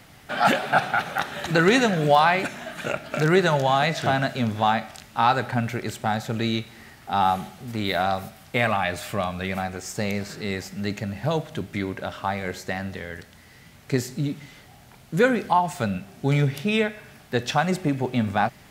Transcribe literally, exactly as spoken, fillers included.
The reason why, the reason why China invite other countries, especially um, the uh, allies from the United States, is they can help to build a higher standard. Because very often when you hear the Chinese people invest,